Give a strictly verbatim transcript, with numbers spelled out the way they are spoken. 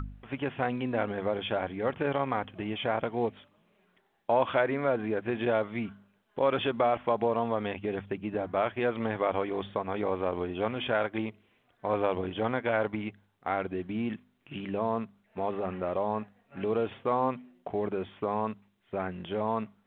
ترافیک سنگین در محور شهریار تهران محدوده شهر قدس. آخرین وضعیت جوی: بارش برف و باران و مه گرفتگی در برخی از محورهای استانهای آذربایجان شرقی، آذربایجان غربی، اردبیل، گیلان، مازندران، لرستان، کردستان، زنجان،